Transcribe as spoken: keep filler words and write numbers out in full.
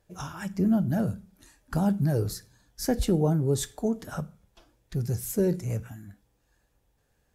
I do not know. God knows. Such a one was caught up to the third heaven.